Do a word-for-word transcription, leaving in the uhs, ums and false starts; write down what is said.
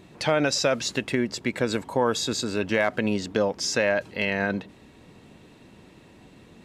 Ton of substitutes because, of course, this is a Japanese built set, and